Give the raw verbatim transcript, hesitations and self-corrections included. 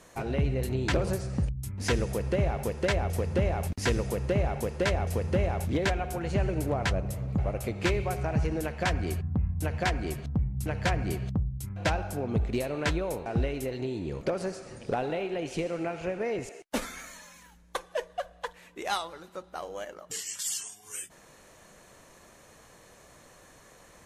la ley del niño. Entonces se lo cuetea, cuetea, cuetea, se lo cuetea, cuetea, cuetea. Llega la policía, lo guardan. ¿Para que qué va a estar haciendo en la calle? En la calle, en la calle. Tal como me criaron a yo, la ley del niño. Entonces la ley la hicieron al revés. Diablo, esto está bueno.